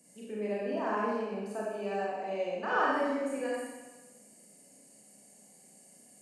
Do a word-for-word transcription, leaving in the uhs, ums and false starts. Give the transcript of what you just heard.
De primeira viagem, não sabia, eh, nada de vacina